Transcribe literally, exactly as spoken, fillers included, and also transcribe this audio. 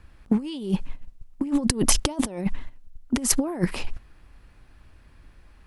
We, we will do it together, this work.